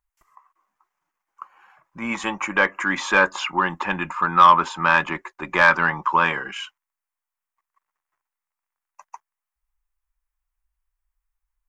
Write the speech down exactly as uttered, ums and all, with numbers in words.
These introductory sets were intended for novice Magic: The Gathering players.